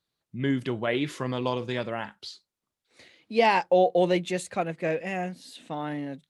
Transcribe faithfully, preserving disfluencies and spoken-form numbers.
moved away from a lot of the other apps. Yeah, or or they just kind of go, eh, it's fine,